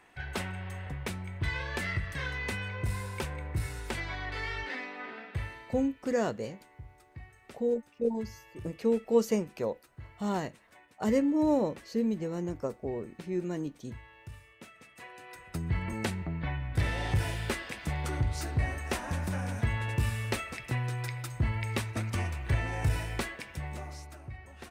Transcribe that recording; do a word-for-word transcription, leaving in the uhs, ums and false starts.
コンクラーベ、公共す、教皇選挙。はい。あれも、そういう意味では、なんかこう、ヒューマニティ。